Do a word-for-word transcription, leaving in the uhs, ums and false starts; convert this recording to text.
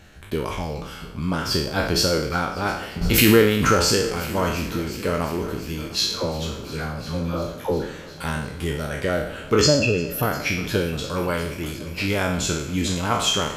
do a whole massive episode about that. If you're really interested, I advise you to go and have a look at the Strong number and give that a go. But essentially, faction returns are a way of the G M sort of using an abstract